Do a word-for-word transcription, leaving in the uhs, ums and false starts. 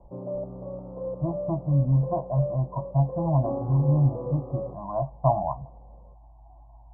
This should be used as a protection whenever you need it to arrest someone.